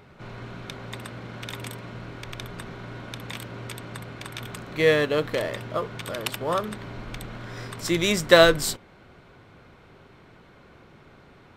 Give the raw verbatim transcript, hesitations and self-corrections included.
Good, okay. Oh, there's one. See, these duds